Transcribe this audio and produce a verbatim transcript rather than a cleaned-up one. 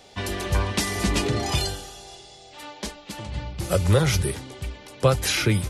Однажды падший